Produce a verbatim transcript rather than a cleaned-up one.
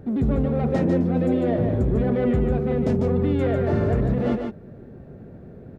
Bisogno che la gente entra le mie, vogliamo che la gente per dire,